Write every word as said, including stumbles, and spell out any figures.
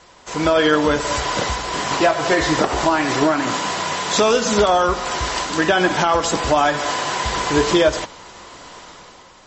Familiar with the applications that the client is running. So this is our redundant power supply to the T S